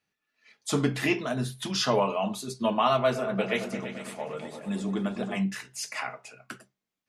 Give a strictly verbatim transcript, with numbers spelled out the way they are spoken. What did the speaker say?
Zum Betreten eines Zuschauerraums ist normalerweise eine Berechtigung erforderlich, eine sogenannte Eintrittskarte.